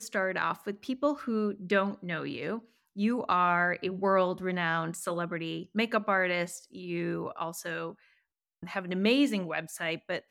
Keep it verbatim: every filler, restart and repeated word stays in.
start off with people who don't know you. You are a world-renowned celebrity makeup artist. You also have an amazing website, but